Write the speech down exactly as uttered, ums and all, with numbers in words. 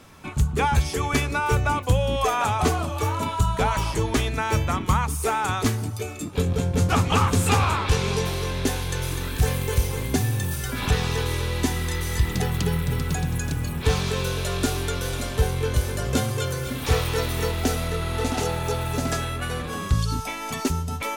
cajuínada boa, cajuínada massa, da massa.